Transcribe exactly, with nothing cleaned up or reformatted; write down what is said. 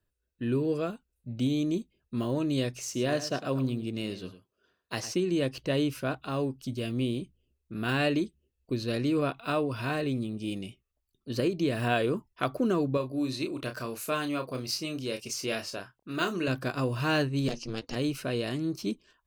lugha, dini, maoni ya kisiasa au nyinginezo. Asili ya kitaifa au kijamii, mali, kuzaliwa au hali nyingine. Zaidi ya hayo, hakuna ubaguzi utakaofanywa kwa misingi ya kisiasa, mamlaka au hadhi ya kimataifa ya nchi